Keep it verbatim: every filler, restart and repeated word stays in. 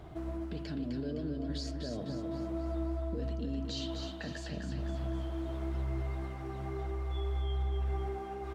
becoming a little more still with each exhale.